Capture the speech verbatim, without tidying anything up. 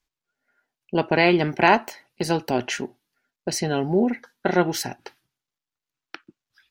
L'aparell emprat és el totxo, essent el mur arrebossat.